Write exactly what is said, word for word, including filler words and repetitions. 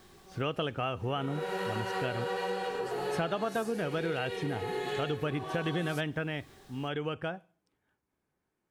శ్రోతలకు ఆహ్వానం, నమస్కారం. చదవదగునెవరు రాసిన తదుపరి చదివిన వెంటనే మరువక